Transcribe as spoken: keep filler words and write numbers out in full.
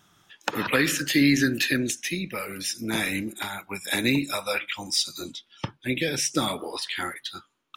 Replace the T's in Tim Tebow's name uh, with any other consonant and get a Star Wars character.